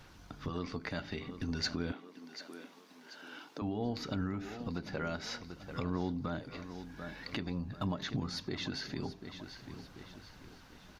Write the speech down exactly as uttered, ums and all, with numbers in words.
for a little cafe in the square. The walls and roof of the terrace are rolled back, giving a much more spacious feel.